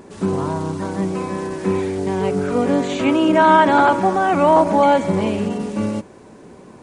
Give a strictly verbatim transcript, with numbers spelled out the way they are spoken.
I could have seen on up when my rope was made.